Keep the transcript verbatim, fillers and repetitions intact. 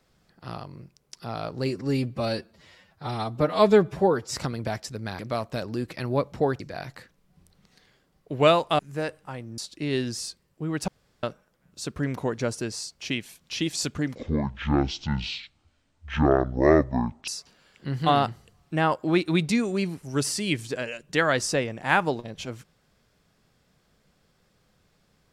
um, uh, lately, but uh, but other ports coming back to the Mac. About that, Luke, and what port are you back? Well, uh, that I is we were talking about Supreme Court Justice Chief Chief Supreme Court Justice John Roberts. Mm-hmm. Uh, now we we do we've received uh, dare I say an avalanche of